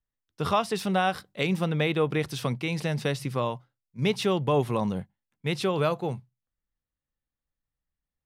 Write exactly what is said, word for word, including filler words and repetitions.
De gast is vandaag een van de medeoprichters van Kingsland Festival, Mitchell Bovenlander. Mitchell, welkom.